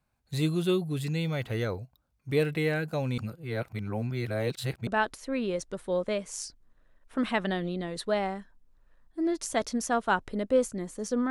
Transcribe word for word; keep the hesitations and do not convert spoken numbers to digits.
nineteen ninety-two मायथाइयाव, बेर्डेआ गावनि "air Mirae से Mirae" about three years before this, from heaven only knows where, and had set himself up in a business as a